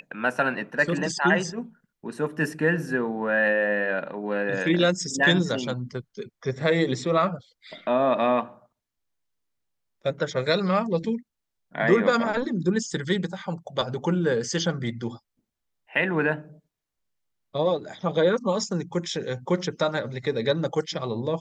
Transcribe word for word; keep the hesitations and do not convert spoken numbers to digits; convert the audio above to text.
مثلا التراك اللي سوفت انت سكيلز، عايزه، وسوفت سكيلز و و الفريلانس سكيلز freelancing. عشان تت- تتهيئ لسوق العمل. اه اه فانت شغال معاه على طول. دول ايوه بقى فاهم. معلم، دول السيرفي بتاعهم بعد كل سيشن بيدوها. حلو ده. اه احنا غيرنا اصلا الكوتش الكوتش بتاعنا قبل كده، جالنا كوتش على الله